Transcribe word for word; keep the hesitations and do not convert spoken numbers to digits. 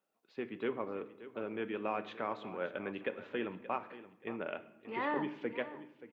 see if you do have a uh, maybe a large scar somewhere, and then you get the feeling back in there. You yeah. just probably forget